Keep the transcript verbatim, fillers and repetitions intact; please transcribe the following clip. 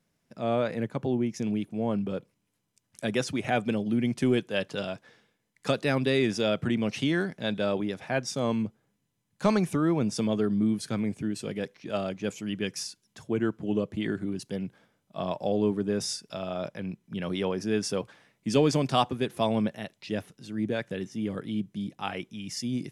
uh, in a couple of weeks in week one, but I guess we have been alluding to it that uh, cut down day is uh, pretty much here, and uh, we have had some coming through and some other moves coming through. So I got uh, Jeff Zrebiec's Twitter pulled up here, who has been uh, all over this, uh, and you know he always is. So he's always on top of it. Follow him at Jeff Zrebiec. That is Z R E B I E C. If